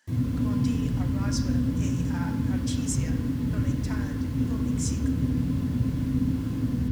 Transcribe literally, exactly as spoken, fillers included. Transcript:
grandit à Roswell et à Artesia, dans l'État du Nouveau-Mexique.